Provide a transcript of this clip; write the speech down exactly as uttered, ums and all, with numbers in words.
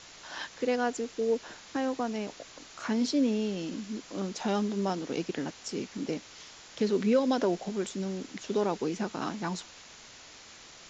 그래 가지고 하여간에 어 간신히 어 자연분만으로 아기를 낳지. 근데 계속 위험하다고 겁을 주는 주더라고 의사가 양수